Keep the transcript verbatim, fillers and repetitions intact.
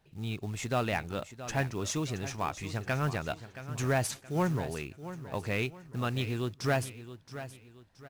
你我们学到两个穿着休闲的说法，比如像刚刚讲的 dress formally，OK， 那么你也可以说 dress